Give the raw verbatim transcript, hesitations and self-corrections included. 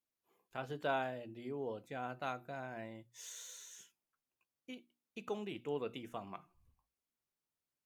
它是在离我家大概一一公里多的地方嘛。